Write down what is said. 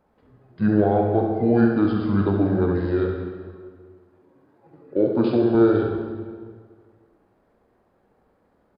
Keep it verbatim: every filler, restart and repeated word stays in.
कि वहाँ पर कोई ऐसी सुविधा मुहैया नहीं है। ऑफिसों में